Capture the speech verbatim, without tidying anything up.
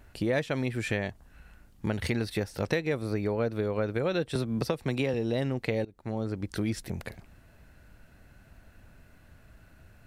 כי יש שם מישהו שמנחיל איזושהי אסטרטגיה, וזה יורד ויורד ויורד, שזה בסוף מגיע אלינו כאלה כמו איזה ביצועיסטים כאלה.